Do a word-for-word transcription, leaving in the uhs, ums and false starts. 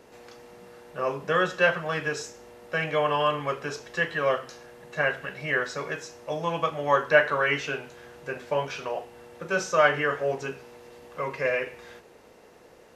Now there is definitely this thing going on with this particular attachment here, so it's a little bit more decoration than functional, but this side here holds it okay.